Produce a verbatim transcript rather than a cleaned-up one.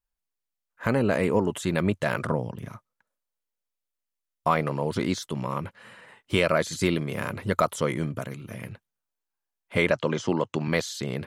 Hänellä ei ollut siinä mitään roolia. Aino nousi istumaan, hieraisi silmiään ja katsoi ympärilleen. Heidät oli sullottu messiin